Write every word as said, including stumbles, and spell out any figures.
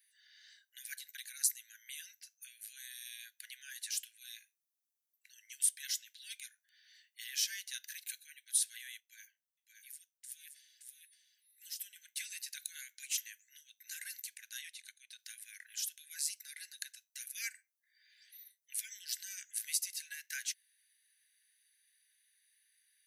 Но в один прекрасный момент вы понимаете, что вы ну, неуспешный блогер и решаете открыть какое-нибудь свое ИП. И вот вы, вы ну, что-нибудь делаете такое обычное, ну вот на рынке продаете какой-то товар, и чтобы возить на рынок этот товар, вам нужна вместительная тачка.